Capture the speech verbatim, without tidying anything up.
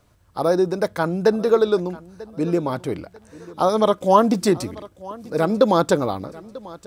അതായത് ഇതിൻ്റെ കണ്ടൻറ്റുകളിലൊന്നും വലിയ മാറ്റമില്ല. അത് നമ്മുടെ ക്വാണ്ടിറ്റേറ്റീവ് രണ്ട് മാറ്റങ്ങളാണ്.